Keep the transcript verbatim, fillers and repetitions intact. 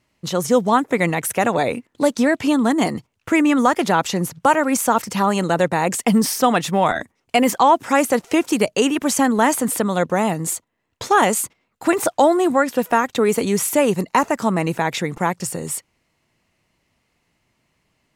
you'll want for your next getaway, like European linen, premium luggage options, buttery soft Italian leather bags, and so much more. And is all priced at fifty to eighty percent less than similar brands. Plus, Quince only works with factories that use safe and ethical manufacturing practices.